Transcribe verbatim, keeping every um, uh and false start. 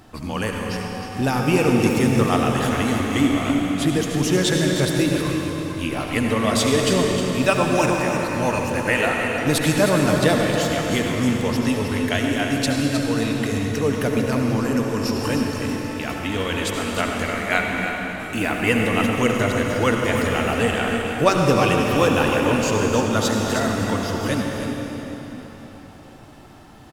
Los moleros la vieron diciéndola la dejarían viva si despusiese en el castillo, y habiéndolo así hecho y dado muerte a los moros de Vela, les quitaron las llaves y abrieron un postigo que caía a dicha mina por el que entró el capitán Molero con su gente y abrió el estandarte real. Y abriendo las puertas del fuerte hacia la ladera, Juan de Valenzuela y Alonso de Doblas entraron con su gente.